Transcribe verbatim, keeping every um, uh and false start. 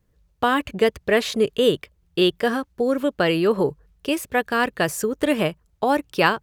पाठगत प्रश्न एक एकः पूर्वपरयोः किस प्रकार का सूत्र है और क्या